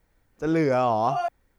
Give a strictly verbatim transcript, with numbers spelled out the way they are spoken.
จะเหลือหรอ